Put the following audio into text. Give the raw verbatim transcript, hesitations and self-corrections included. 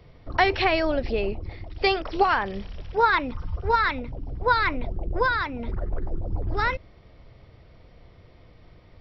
OK, all of you. Think one. One, one, one, one, one.